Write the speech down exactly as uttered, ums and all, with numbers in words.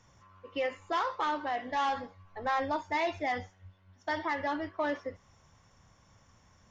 Became so far well known around Los Angeles despite having no recording success.